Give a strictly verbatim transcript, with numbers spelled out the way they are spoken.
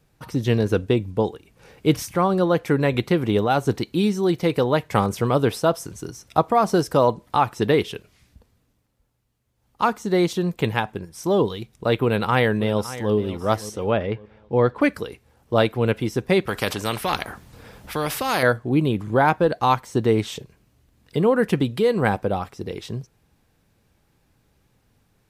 Oxygen is a big bully. Its strong electronegativity allows it to easily take electrons from other substances, a process called oxidation. Oxidation can happen slowly, like when an iron nail slowly rusts away, or quickly, like when a piece of paper catches on fire. For a fire, we need rapid oxidation. In order to begin rapid oxidation,